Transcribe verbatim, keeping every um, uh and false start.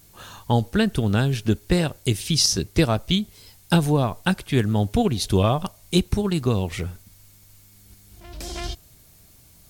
en plein tournage de Père et Fils Thérapie, à voir actuellement pour l'Histoire et pour les Gorges.